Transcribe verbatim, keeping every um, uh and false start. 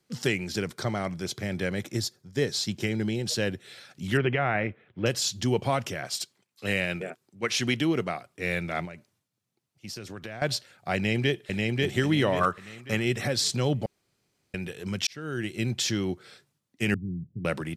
things that have come out of this pandemic is this. He came to me and said, "You're the guy. Let's do a podcast. And yeah. what should we do it about?" And I'm like, he says, "We're dads." I named it. I named it. Here we are. And it has snowballed and matured into interview celebrity